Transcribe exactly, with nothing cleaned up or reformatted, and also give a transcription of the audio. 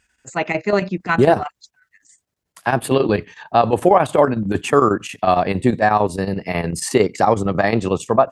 It's like, I feel like you've got yeah. the Absolutely. Uh, before I started the church uh, in two thousand six, I was an evangelist for about